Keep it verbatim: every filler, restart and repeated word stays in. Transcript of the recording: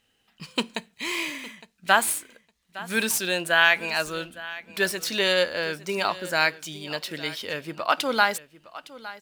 Was würdest du denn sagen? Also, du hast jetzt viele äh, Dinge auch gesagt, die natürlich äh, wir bei Otto leisten.